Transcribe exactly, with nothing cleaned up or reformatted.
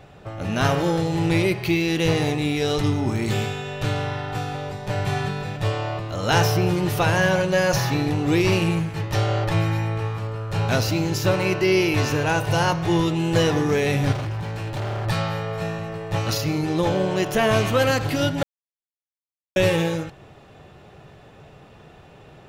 and I won't make it any other way. Well, I seen fire and I seen rain, I seen sunny days that I thought would never end. I seen lonely times when I could not end.